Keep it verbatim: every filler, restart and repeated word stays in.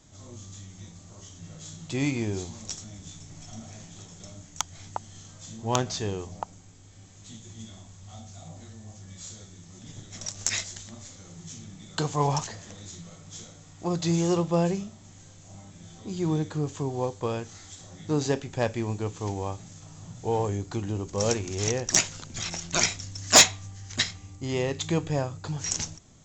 Do you want to go for a walk? Well, do you, little buddy? You want to go for a walk, bud? Little Zeppy Pappy want to go for a walk. Oh, you're a good little buddy, yeah? Yeah, let's go, pal. Come on.